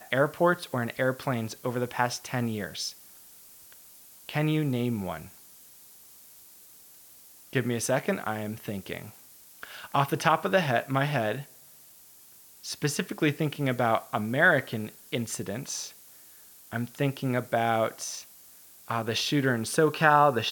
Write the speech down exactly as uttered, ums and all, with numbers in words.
airports or in airplanes over the past ten years? Can you name one? Give me a second. I am thinking. Off the top of the head, my head, specifically thinking about American incidents, I'm thinking about uh, the shooter in SoCal, the